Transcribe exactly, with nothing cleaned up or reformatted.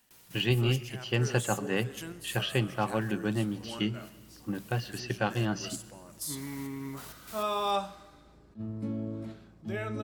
Gêné, Étienne s'attardait, cherchait une parole de bonne amitié, pour ne pas se séparer ainsi. Mm, uh,